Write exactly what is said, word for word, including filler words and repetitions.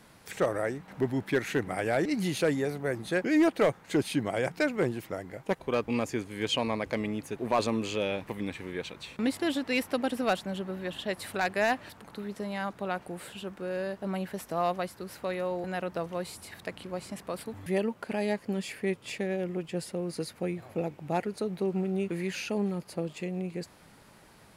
Wczoraj, bo był pierwszego maja i dzisiaj jest, będzie. I jutro trzeciego maja też będzie flaga. Akurat u nas jest wywieszona na kamienicy. Uważam, że powinno się wywieszać. Myślę, że to jest to bardzo ważne, żeby wywieszać flagę z punktu widzenia Polaków, żeby manifestować tą swoją narodowość w taki właśnie sposób. W wielu krajach na świecie ludzie są ze swoich flag bardzo dumni, wiszą na co dzień. Jest